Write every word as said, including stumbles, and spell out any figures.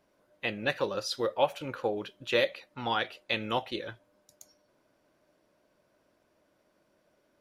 and Nicholas were often called Jack, Mike, and Nokia.